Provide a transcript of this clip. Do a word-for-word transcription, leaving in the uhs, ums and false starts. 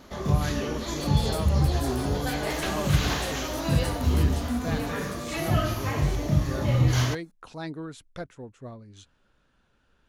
Great clangorous petrol trolleys.